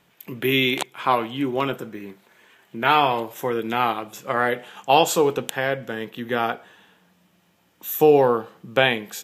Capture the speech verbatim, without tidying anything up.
be how you want it to be. Now for the knobs. All right. Also with the pad bank, you got four banks.